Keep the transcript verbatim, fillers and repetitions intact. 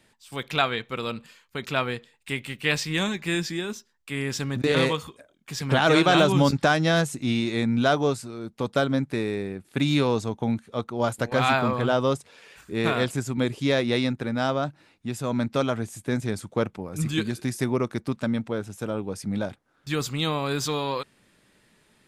Fue clave, perdón. Fue clave. ¿Qué, qué, qué hacía? ¿Qué decías? Que se metía de... bajo... Que se claro, iba a las montañas y en lagos uh, totalmente fríos o, con, o, o hasta wow. casi congelados, eh, él se sumergía y ahí entrenaba y eso aumentó la resistencia de su cuerpo. Así Dios... que yo estoy seguro que tú también puedes hacer algo similar. Dios mío, eso...